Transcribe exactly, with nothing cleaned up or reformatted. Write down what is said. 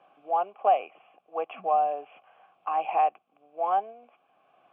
one place, which was I had one